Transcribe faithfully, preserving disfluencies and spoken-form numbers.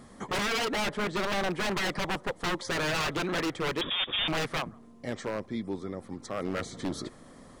Well, right now towards the line, I'm joined by a couple of folks that are uh, getting ready to audition. Where are you from? Antron Peebles, and I'm from Taunton, Massachusetts.